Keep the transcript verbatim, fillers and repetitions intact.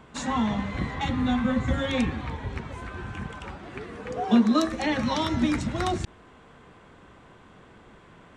Song at number three. But look at Long Beach Wilson.